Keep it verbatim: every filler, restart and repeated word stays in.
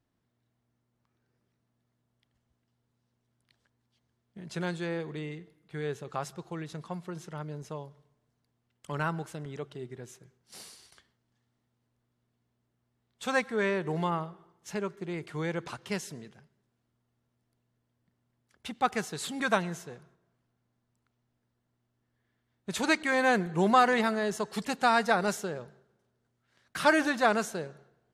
지난주에 우리 교회에서 가스펠 콜리션 컨퍼런스를 하면서 어느 한 목사님이 이렇게 얘기를 했어요. 초대교회 로마 세력들이 교회를 박해했습니다. 핍박했어요. 순교당했어요. 초대교회는 로마를 향해서 구테타 하지 않았어요. 칼을 들지 않았어요.